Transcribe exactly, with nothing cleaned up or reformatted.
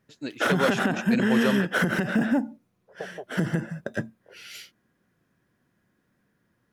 İşe başlamış benim hocam.